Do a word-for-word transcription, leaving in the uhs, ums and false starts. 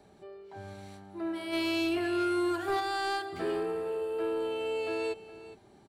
May you